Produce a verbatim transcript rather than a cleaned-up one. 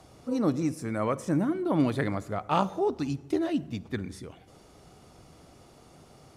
次の事実というのは、私は何度も申し上げますが、アホと言ってないって言ってるんですよ。